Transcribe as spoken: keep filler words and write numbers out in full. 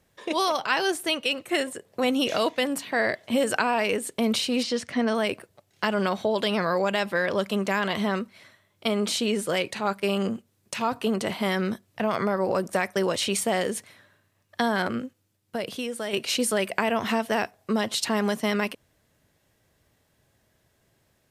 Well, I was thinking because when he opens her his eyes and she's just kind of like, I don't know, holding him or whatever, looking down at him, and she's like talking talking to him. I don't remember what, exactly what she says. Um, but he's like, she's like, I don't have that much time with him. I